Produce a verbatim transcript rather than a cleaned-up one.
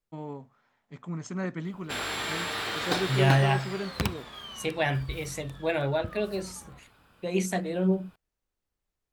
como, es como una escena de película, ¿cachai? A pesar de que es un Ya, juego ya. súper antiguo. Sí, pues ante- ese, bueno, igual creo que es- de ahí salieron